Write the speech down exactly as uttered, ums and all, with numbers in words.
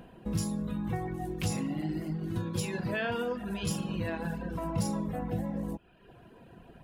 Can you help me out?